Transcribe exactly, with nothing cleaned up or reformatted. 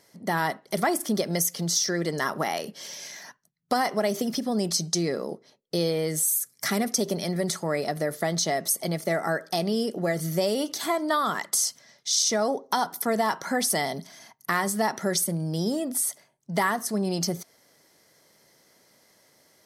that advice can get misconstrued in that way. But what I think people need to do is kind of take an inventory of their friendships. And if there are any where they cannot show up for that person as that person needs, that's when you need to th-